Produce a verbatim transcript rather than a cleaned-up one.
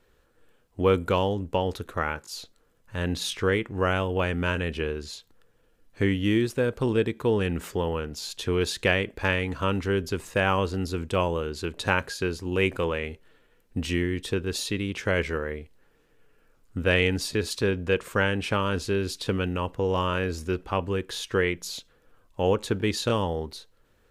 were gold boltocrats and street railway managers who used their political influence to escape paying hundreds of thousands of dollars of taxes legally due to the city treasury. They insisted that franchises to monopolize the public streets ought to be sold,